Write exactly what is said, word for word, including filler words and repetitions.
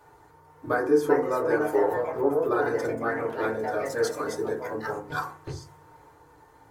By this formula, therefore, both planet and minor planet are best considered compound nouns.